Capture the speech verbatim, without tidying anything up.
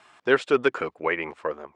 There stood the cook waiting for them.